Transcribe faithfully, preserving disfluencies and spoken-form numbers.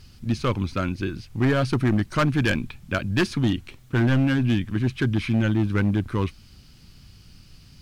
the circumstances, we are supremely confident that this week, preliminary week, which is traditionally when the crowds